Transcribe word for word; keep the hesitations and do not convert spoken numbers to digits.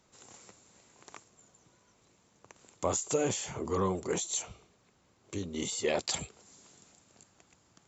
поставь громкость пятьдесят